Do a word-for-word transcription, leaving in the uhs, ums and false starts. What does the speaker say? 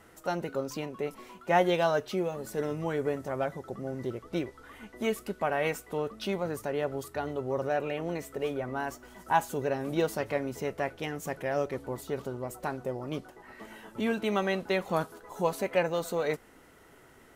bastante consciente que ha llegado a Chivas a hacer un muy buen trabajo como un directivo, y es que para esto Chivas estaría buscando bordarle una estrella más a su grandiosa camiseta que han sacado, que por cierto es bastante bonita. Y últimamente Jo- José Cardoso es